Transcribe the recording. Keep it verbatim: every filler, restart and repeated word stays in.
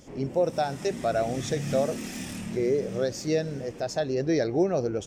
importante para un sector que recién está saliendo y algunos de los